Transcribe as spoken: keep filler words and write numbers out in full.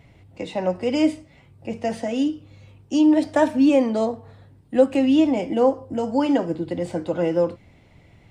que ya no querés, que estás ahí y no estás viendo lo que viene, lo, lo bueno que tú tenés a tu alrededor.